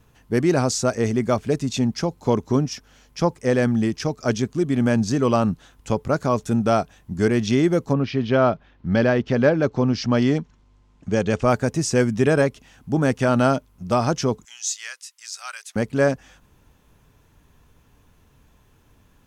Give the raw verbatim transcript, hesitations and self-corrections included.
ve bilhassa ehli gaflet için çok korkunç, çok elemli, çok acıklı bir menzil olan toprak altında göreceği ve konuşacağı melaikelerle konuşmayı ve refakati sevdirerek bu mekana daha çok ünsiyet izhar etmekle